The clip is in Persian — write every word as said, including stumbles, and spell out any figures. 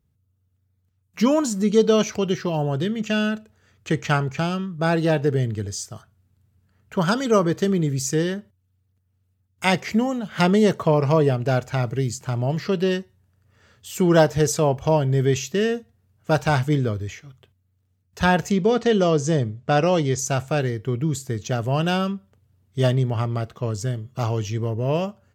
جونز دیگه داشت خودشو آماده میکرد که کم کم برگرده به انگلستان. تو همین رابطه می نویسه اکنون همه کارهایم در تبریز تمام شده، صورت حسابها نوشته و تحویل داده شد. ترتیبات لازم برای سفر دو دوست جوانم یعنی محمد کاظم و حاجی بابا